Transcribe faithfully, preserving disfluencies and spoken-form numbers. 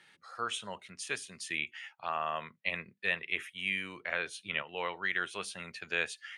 personal consistency. Um, and and if you, as you know, loyal readers listening to this,